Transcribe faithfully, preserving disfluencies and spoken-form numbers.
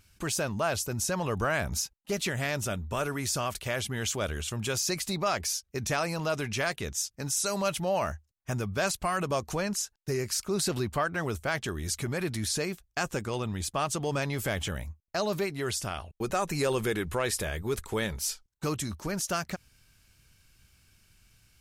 percent less than similar brands. Get your hands on buttery soft cashmere sweaters from just sixty bucks, Italian leather jackets, and so much more. And the best part about Quince, they exclusively partner with factories committed to safe, ethical, and responsible manufacturing. Elevate your style without the elevated price tag with Quince. Go to quince dot com.